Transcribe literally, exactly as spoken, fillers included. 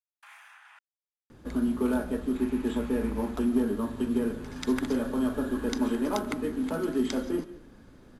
Saint-Nicolas qui a tous été échappés avec Van Stringel, et Van Stringel occupait la première place au classement général, c'était une fameuse échappée.